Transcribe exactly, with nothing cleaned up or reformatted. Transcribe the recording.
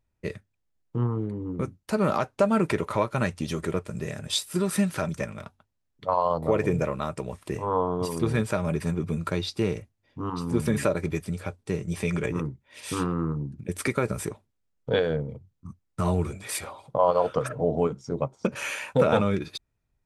で、うん。多分温まるけど乾かないっていう状況だったんで、あの湿度センサーみたいなのがああ、な壊れてんだろうるほなと思っど。て、湿度センうん。サーまで全部分解して、う湿度センサーん。だけ別に買ってにせんえんぐらいで、うん。うん。で、付け替えたんですよ。ええ。治るんですよ。ああ、治ったんですね。おお、強かったですね。ただ、あの、